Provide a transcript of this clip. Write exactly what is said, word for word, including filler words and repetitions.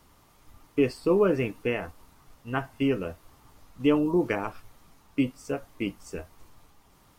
Pessoas em pé na fila de um lugar Pizza Pizza.